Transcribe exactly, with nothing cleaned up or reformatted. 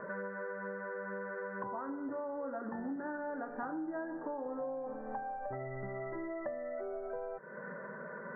Quando la luna la cambia il colore